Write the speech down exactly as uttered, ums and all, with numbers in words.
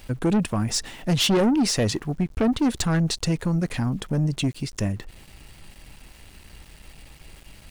good advice, and she only says it will be plenty of time to take on the Count when the Duke is dead.